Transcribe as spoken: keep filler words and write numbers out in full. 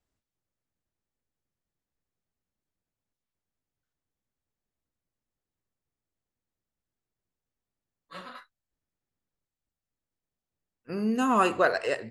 No, guarda, eh,